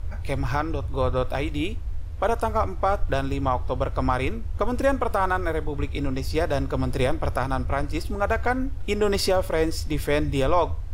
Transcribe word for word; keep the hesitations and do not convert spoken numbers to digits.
kemhan titik go titik i d, pada tanggal empat dan lima Oktober kemarin, Kementerian Pertahanan Republik Indonesia dan Kementerian Pertahanan Prancis mengadakan Indonesia-France Defense Dialogue